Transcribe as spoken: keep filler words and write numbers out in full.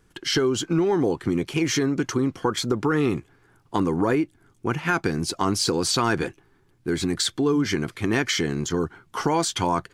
shows normal communication between parts of the brain. On the right, what happens on psilocybin. There's an explosion of connections or crosstalk